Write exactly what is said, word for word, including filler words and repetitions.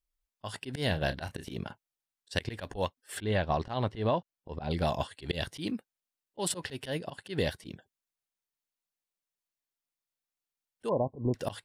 arkivere dette teamet. Så jeg klikker på flere alternativer og velger arkiver team, og så klikker jeg arkiver team. Da er dette blitt ark